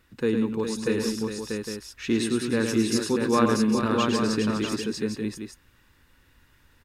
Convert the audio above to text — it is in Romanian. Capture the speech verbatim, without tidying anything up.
tăi nu postesc. Și Iisus le-a zis, pot oare mânca și să se întriste.